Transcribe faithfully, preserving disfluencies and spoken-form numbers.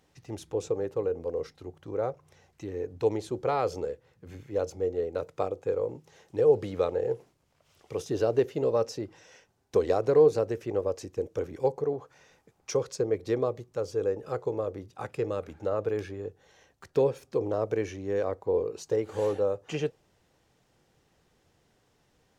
Tým spôsobom je to len monoštruktúra. Tie domy sú prázdne, viac menej nad parterom, neobývané. Proste zadefinovať si to jadro, zadefinovať si ten prvý okruh, čo chceme, kde má byť tá zeleň, ako má byť, aké má byť nábrežie, kto v tom nábreží je ako stakeholder. Čiže